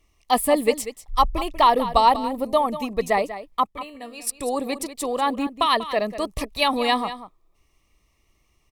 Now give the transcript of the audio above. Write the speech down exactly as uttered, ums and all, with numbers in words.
ਅਸਲ ਵਿੱਚ, ਆਪਣੇ ਕਾਰੋਬਾਰ ਨੂੰ ਵਧਾਉਣ ਦੀ ਬਜਾਏ ਆਪਣੇ ਨਵੇਂ ਸਟੋਰ ਵਿੱਚ ਚੋਰਾਂ ਦੀ ਭਾਲ ਕਰਨ ਤੋਂ ਥੱਕਿਆ ਹੋਇਆ ਹਾਂ।